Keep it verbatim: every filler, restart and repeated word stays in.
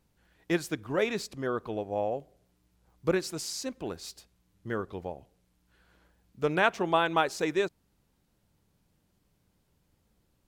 It's the greatest miracle of all, but it's the simplest miracle of all. The natural mind might say this: